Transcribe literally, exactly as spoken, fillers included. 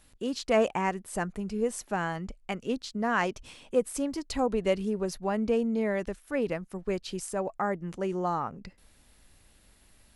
Each day added something to his fund, and each night it seemed to Toby that he was one day nearer the freedom for which he so ardently longed.